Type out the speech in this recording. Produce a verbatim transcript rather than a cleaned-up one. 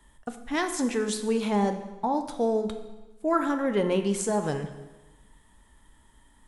Of passengers, we had, all told, four hundred eighty-seven.